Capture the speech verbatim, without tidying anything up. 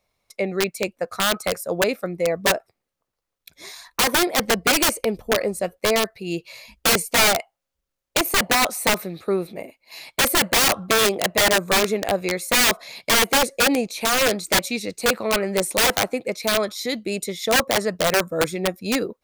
and retake the context away from there. But I think that the biggest importance of therapy is that it's about self-improvement. It's about being a better version of yourself. And if there's any challenge that you should take on in this life, I think the challenge should be to show up as a better version of you.